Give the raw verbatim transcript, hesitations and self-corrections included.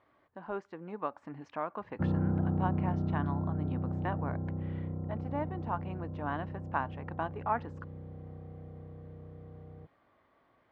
the host of New Books in Historical Fiction, a podcast channel on the New Books Network. And today I've been talking with Joanna Fitzpatrick about the artist.